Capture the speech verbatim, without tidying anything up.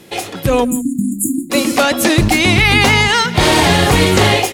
Don't think but to give every day.